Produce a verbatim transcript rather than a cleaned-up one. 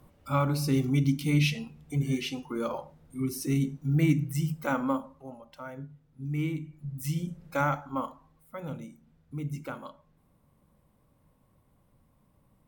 How to say medication in Haitian Creole? You will say médicament one more time. Médicament. Finally, médicament.